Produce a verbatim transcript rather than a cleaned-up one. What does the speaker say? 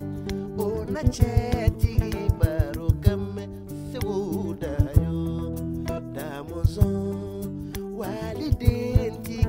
Una cheti barokam sewudayo damozon walidenti